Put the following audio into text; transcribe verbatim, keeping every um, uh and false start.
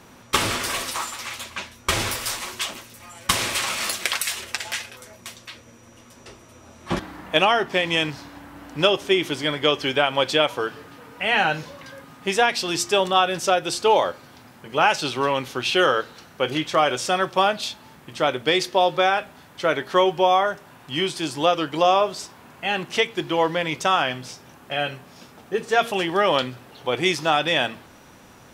In our opinion, no thief is going to go through that much effort, and he's actually still not inside the store. The glass is ruined for sure, but he tried a center punch, he tried a baseball bat, tried a crowbar, used his leather gloves, and kicked the door many times, and it's definitely ruined, but he's not in.